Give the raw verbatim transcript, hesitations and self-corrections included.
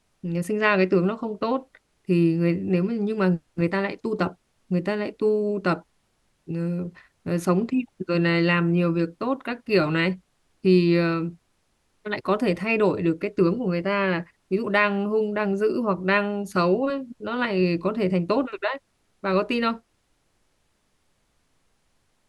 Nếu sinh ra cái tướng nó không tốt thì người nếu mà nhưng mà người ta lại tu tập, người ta lại tu tập ờ, ờ, sống thiện rồi này, làm nhiều việc tốt các kiểu này, thì ờ, nó lại có thể thay đổi được cái tướng của người ta, là ví dụ đang hung đang dữ hoặc đang xấu ấy, nó lại có thể thành tốt được đấy. Bà có tin không?